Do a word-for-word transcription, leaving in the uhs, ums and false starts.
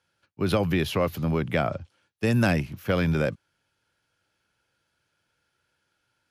was obvious right from the word go. Then they fell into that